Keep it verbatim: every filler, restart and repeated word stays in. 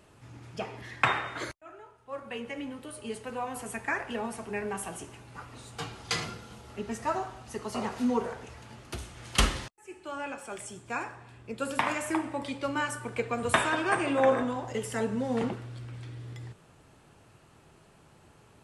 Ya. Horno por veinte minutos y después lo vamos a sacar y le vamos a poner una salsita. Vamos. El pescado se cocina muy rápido. Casi toda la salsita. Entonces voy a hacer un poquito más porque cuando salga del horno el salmón